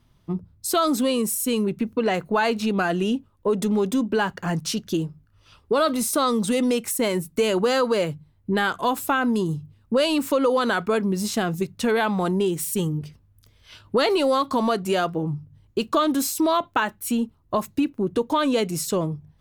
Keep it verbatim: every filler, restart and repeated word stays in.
songs wey im sing with people like Y G Mali, Odumodu Black and Chike. One of the songs wey make sense there well well na Offer Me, wey im follow one abroad musician Victoria Monet sing. When he wan comot the album, e come do small party of people to come hear the song.